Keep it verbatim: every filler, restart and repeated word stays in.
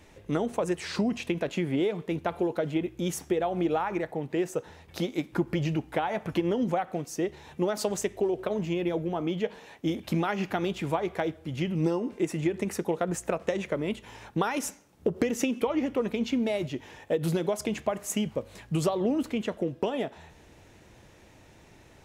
Não fazer chute, tentativa e erro, tentar colocar dinheiro e esperar o milagre aconteça, que, que o pedido caia, porque não vai acontecer. Não é só você colocar um dinheiro em alguma mídia e que magicamente vai cair pedido. Não, esse dinheiro tem que ser colocado estrategicamente, mas o percentual de retorno que a gente mede é, dos negócios que a gente participa, dos alunos que a gente acompanha,